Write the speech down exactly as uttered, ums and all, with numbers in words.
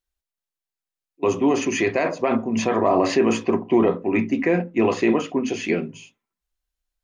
Les dues societats van conservar la seva estructura política i les seves concessions.